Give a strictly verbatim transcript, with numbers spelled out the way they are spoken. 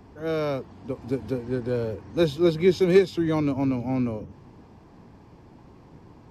Uh, the, the, the, the, the let's let's get some history on the on the on the